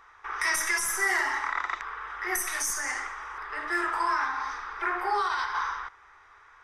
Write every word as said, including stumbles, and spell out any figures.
Qu'est-ce que c'est? Qu'est-ce que c'est? Et pourquoi? Pourquoi?